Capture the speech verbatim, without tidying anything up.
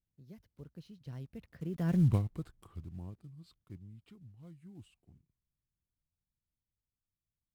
یتھ پرکشش جایہ پٮ۪ٹھ خریدارن باپت خدماتن ہنز کمی چھ مایوس کن۔